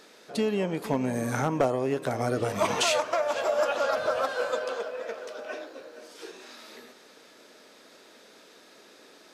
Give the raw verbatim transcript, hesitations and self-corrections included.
گریه میکنه هم برای قمر بنی هاشم.